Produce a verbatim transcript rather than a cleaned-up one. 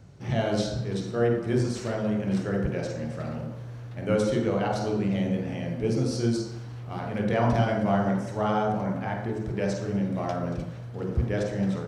has is very business friendly and is very pedestrian friendly. And those two go absolutely hand in hand. Businesses uh, in a downtown environment thrive on an active pedestrian environment where the pedestrians are